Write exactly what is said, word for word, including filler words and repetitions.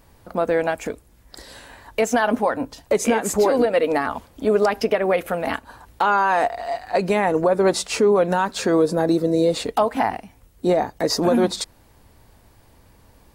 Mother, not true. It's not important. It's not it's important. It's too limiting now. You would like to get away from that. Uh, again, whether it's true or not true is not even the issue. Okay. Yeah, it's whether it's